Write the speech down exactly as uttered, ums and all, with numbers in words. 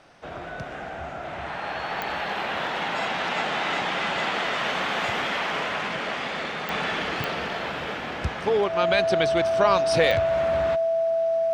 Forward momentum is with France here.